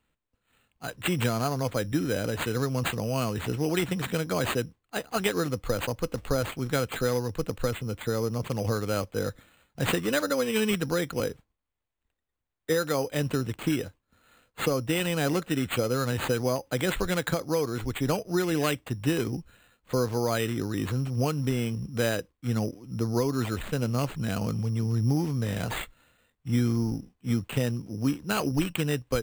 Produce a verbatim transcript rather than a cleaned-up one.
Uh, gee, John, I don't know if I do that. I said, every once in a while. He says, well, what do you think is going to go? I said, I, I'll get rid of the press. I'll put the press. We've got a trailer. We'll put the press in the trailer. Nothing will hurt it out there. I said, you never know when you're going to need the brake lathe. Ergo, enter the Kia. So Danny and I looked at each other, and I said, well, I guess we're going to cut rotors, which we don't really like to do for a variety of reasons. One being that, you know, the rotors are thin enough now, and when you remove mass, you you can we not weaken it, but